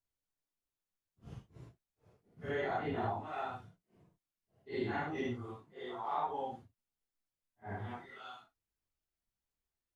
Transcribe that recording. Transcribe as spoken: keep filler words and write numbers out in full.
kể cả cái nhóm mà kỹ năng định hướng để nó bao gồm cả những